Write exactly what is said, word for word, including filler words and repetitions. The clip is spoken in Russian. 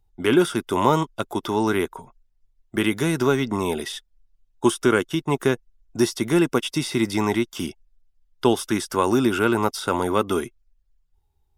Белесый туман окутывал реку. Берега едва виднелись. Кусты ракитника достигали почти середины реки. Толстые стволы лежали над самой водой.